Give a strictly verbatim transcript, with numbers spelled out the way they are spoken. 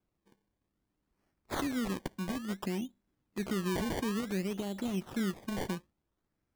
Si vous êtes débutant et que vous essayez de regarder un film français,